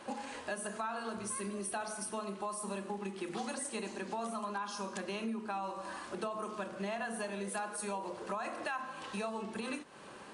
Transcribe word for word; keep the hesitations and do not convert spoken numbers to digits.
Zahvalila bi se Ministarstvu spoljnih poslova Republike Bugarske jer je prepoznalo našu akademiju kao dobrog partnera za realizaciju ovog projekta i ovom prilikom